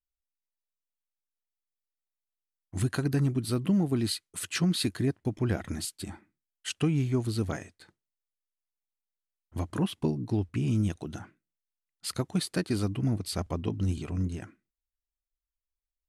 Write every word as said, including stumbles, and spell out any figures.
Вы когда-нибудь задумывались, в чем секрет популярности? Что ее вызывает? Вопрос был глупее некуда. С какой стати задумываться о подобной ерунде?